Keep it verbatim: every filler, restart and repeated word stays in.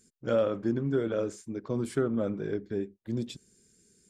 Ya benim de öyle aslında. Konuşuyorum ben de epey. Gün içinde